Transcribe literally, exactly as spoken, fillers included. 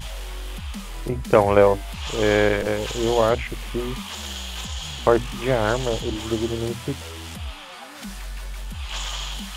Então, Léo, é, eu acho que parte de arma eles deveriam nem ter